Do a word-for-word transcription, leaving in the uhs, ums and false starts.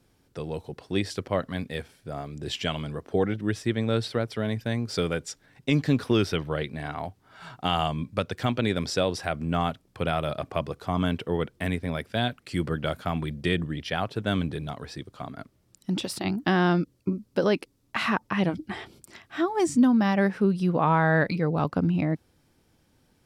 the local police department if um, this gentleman reported receiving those threats or anything. So that's inconclusive right now. Um, but the company themselves have not put out a, a public comment or what, anything like that. Cuberg dot com, we did reach out to them and did not receive a comment. Interesting. Um, but like, how, I don't, how is no matter who you are, you're welcome here?